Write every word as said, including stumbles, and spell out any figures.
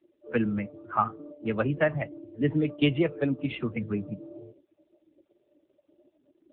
Film में। हाँ, ये वही सेट है जिसमें केजीएफ फिल्म की शूटिंग हुई थी।